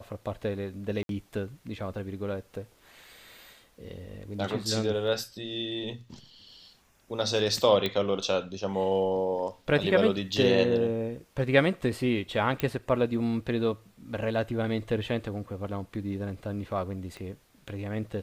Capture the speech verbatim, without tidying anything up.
far parte delle, delle hit, diciamo tra virgolette. E quindi la considereresti una serie storica allora, cioè diciamo a livello di genere? Praticamente sì, cioè anche se parla di un periodo relativamente recente, comunque parliamo più di trenta anni fa, quindi sì, praticamente